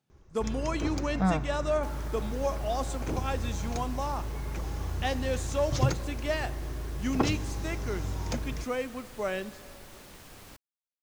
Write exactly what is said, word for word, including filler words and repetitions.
The more you win uh. together, the more awesome prizes you unlock. And there's so much to get. Unique stickers you can trade with friends,